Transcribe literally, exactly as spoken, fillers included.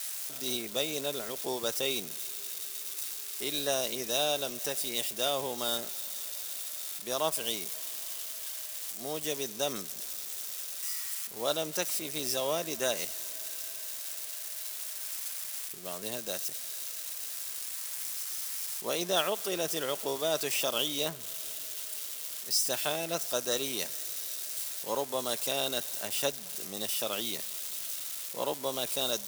بين العقوبتين إلا إذا لم تفي إحداهما برفع موجب الذنب ولم تكفي في زوال دائه في بعضها ذاته. وإذا عطلت العقوبات الشرعية استحالت قدرية، وربما كانت أشد من الشرعية، وربما كانت